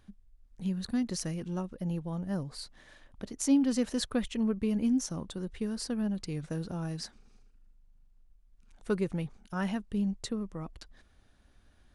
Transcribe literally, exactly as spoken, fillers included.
He was going to say, love anyone else, but it seemed as if this question would be an insult to the pure serenity of those eyes. Forgive me, I have been too abrupt.